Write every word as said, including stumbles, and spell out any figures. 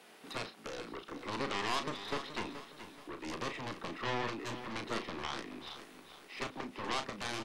The test bed was completed on August sixteenth with the addition of control and instrumentation lines. Shipment to Rocketdyne